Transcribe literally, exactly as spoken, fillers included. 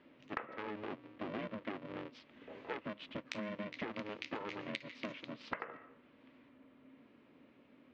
efforts to create a government-dominated socialist system.